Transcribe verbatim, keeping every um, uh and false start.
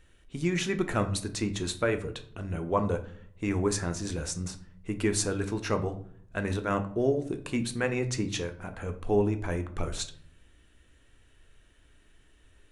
He usually becomes the teacher's favourite, and no wonder. He always has his lessons, he gives her little trouble, and is about all that keeps many a teacher at her poorly paid post.